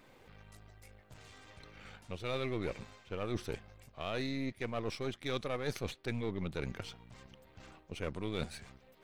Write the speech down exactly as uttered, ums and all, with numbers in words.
No será del gobierno, será de usted. ¡Ay, qué malos sois que otra vez os tengo que meter en casa! O sea, prudencia.